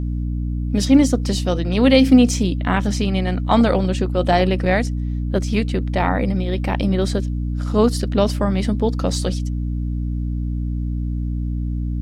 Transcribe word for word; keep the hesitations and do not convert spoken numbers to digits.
Misschien is dat dus wel de nieuwe definitie, aangezien in een ander onderzoek wel duidelijk werd dat YouTube daar in Amerika inmiddels het grootste platform is om podcasts tot je te